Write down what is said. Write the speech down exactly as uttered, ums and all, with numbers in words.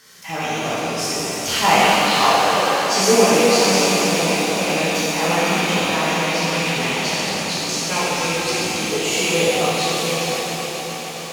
台湾医疗真的是太好了。其实我也相信很多可能台湾听众大家应该是会去来想象的事情，那我们就具体的去呃首先